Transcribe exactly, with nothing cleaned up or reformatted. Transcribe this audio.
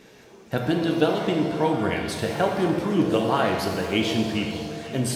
have been developing programs to help improve the lives of the Haitian people and